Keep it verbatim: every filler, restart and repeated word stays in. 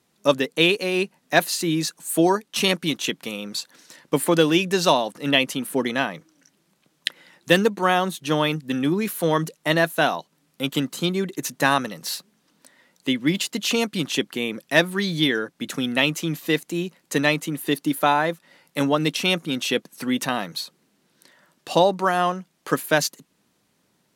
of the A A F C's four championship games before the league dissolved in nineteen forty-nine. Then the Browns joined the newly formed N F L and continued its dominance. They reached the championship game every year between nineteen fifty to nineteen fifty-five and won the championship three times. Paul Brown professed